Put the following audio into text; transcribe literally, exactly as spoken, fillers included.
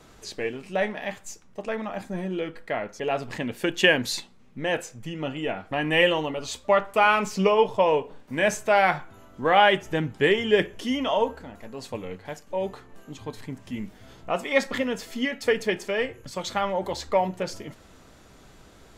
te spelen. Dat lijkt me echt, dat lijkt me nou echt een hele leuke kaart. Oké, laten we beginnen. F U T Champs met Di Maria. Mijn Nederlander met een Spartaans logo. Nesta, Wright, Dembele, Keane ook. Nou, kijk, dat is wel leuk. Hij heeft ook onze grote vriend Keane. Laten we eerst beginnen met vier twee twee twee. En straks gaan we ook als Kalm testen in...